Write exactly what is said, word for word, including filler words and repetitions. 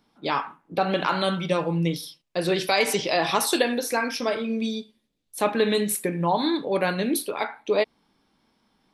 Ja, dann mit anderen wiederum nicht. Also ich weiß nicht, äh, hast du denn bislang schon mal irgendwie Supplements genommen oder nimmst du aktuell?